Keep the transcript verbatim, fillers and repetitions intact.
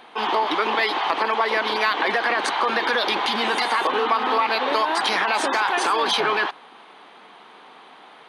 イブンベイ、パタノバイアミーが間から突っ込んでくる。一気に抜けた。ルーマントワネット突き放すか。差を広げ